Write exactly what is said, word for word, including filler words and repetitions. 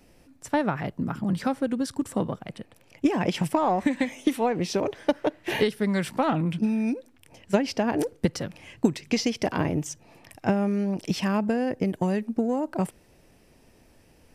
zwei Wahrheiten machen. Und ich hoffe, du bist gut vorbereitet. Ja, ich hoffe auch. Ich freue mich schon. Ich bin gespannt. Mhm. Soll ich starten? Bitte. Gut, Geschichte eins. Ähm, ich habe in Oldenburg auf